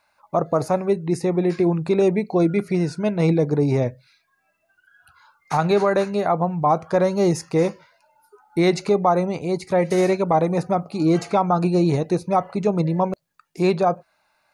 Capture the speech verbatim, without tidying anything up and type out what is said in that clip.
और person with disability उनके लिए भी कोई भी फीस इसमें नहीं लग रही है। आगे बढ़ेंगे, अब हम बात करेंगे इसके एज के बारे में, एज क्राइटेरिया के बारे में। इसमें आपकी एज क्या मांगी गई है, तो इसमें आपकी जो मिनिमम एज आप